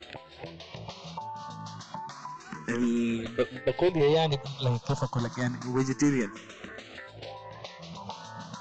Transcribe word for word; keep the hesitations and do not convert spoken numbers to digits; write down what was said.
باكلها يعني كيف اقول لك يعني فيجيتيريان